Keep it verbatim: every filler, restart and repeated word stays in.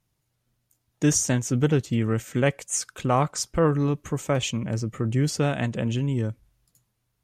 This sensibility reflects Clarke's parallel profession as a producer and engineer.